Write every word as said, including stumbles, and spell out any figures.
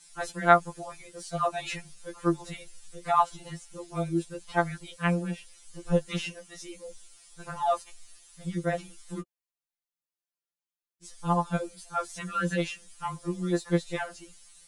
I spread out before you the starvation, the cruelty, the ghastliness, the woes that carry the anguish, the perdition of this evil, and I ask, are you ready to our homes, our civilization, our glorious Christianity,